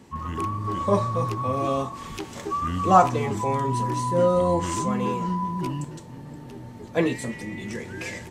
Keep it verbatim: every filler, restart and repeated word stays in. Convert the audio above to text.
Lockdown forums are so funny. I need something to drink.